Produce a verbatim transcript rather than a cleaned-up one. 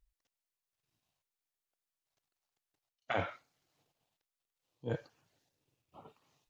Ah, ja.